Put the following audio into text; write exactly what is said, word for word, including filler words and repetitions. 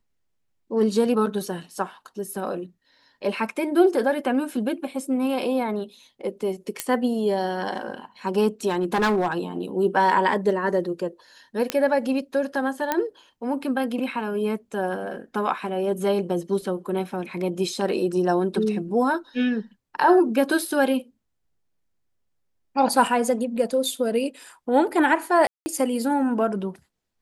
والجيلي برضو سهل، صح، كنت لسه هقول الحاجتين دول تقدري تعمليهم في البيت، بحيث ان هي ايه يعني ت- تكسبي آه، حاجات يعني تنوع يعني، ويبقى على قد العدد وكده. غير كده بقى تجيبي التورته مثلا، وممكن بقى تجيبي حلويات، آه، طبق حلويات زي البسبوسه والكنافه والحاجات دي الشرقي دي لو انتوا مم. بتحبوها، امم. او جاتو السواريه. اه صح، عايزة اجيب جاتو سواريه. وممكن عارفة ساليزون برضو.